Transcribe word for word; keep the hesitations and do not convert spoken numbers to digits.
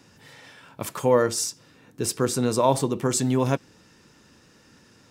Of course, this person is also the person you will have